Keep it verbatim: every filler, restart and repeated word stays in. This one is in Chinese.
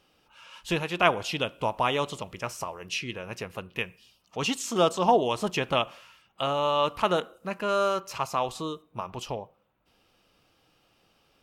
所以他就带我去了多巴佑这种比较少人去的那间分店。我去吃了之后，我是觉得呃，他的那个叉烧是蛮不错。